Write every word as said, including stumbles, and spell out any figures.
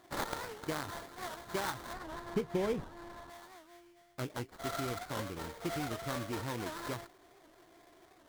Gas! Gas! Hit boy! An ecstasy of fumbling, hitting the clumsy helmet just